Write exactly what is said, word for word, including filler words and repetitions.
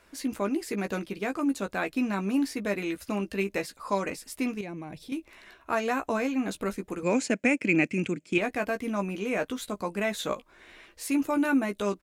συμφωνήσει με τον Κυριάκο Μητσοτάκη να μην συμπεριληφθούν τρίτες χώρες στην διαμάχη, αλλά ο Έλληνας Πρωθυπουργός επέκρινε την Τουρκία κατά την ομιλία του στο Κογκρέσο. Σύμφωνα με το